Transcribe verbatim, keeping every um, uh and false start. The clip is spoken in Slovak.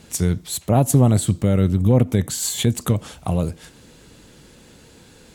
spracované super, Gore-Tex, všetko, ale